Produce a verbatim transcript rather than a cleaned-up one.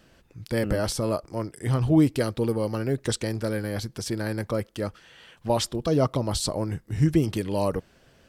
T P S:llä on ihan huikean tulivoimainen ykköskentällinen, ja sitten siinä ennen kaikkea vastuuta jakamassa on hyvinkin laadukkaita